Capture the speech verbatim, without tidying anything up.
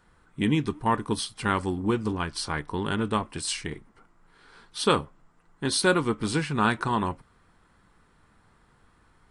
You need the particles to travel with the light cycle and adopt its shape. So, instead of a position icon up